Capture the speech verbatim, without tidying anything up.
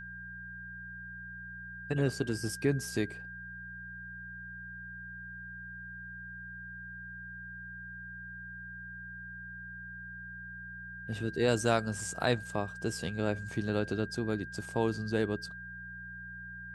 Findest du, das ist günstig? Ich würde eher sagen, es ist einfach. Deswegen greifen viele Leute dazu, weil die zu faul sind, selber zu.